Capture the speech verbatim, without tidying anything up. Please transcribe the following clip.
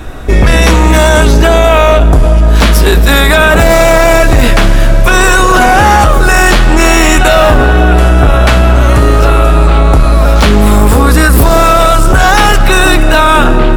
Меня ждет, цветы горели, пылал летний дом. Но будет поздно, когда